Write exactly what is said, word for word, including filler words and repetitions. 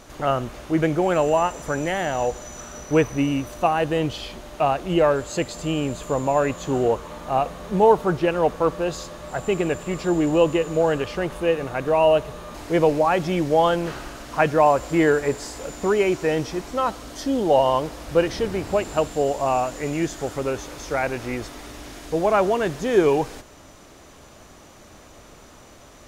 Um, we've been going a lot for now with the five inch uh, E R sixteens from Mari Tool, uh, more for general purpose. I think in the future we will get more into shrink fit and hydraulic. We have a Y G one hydraulic here. It's three eighths inch. It's not too long, but it should be quite helpful uh, and useful for those strategies. But what I want to do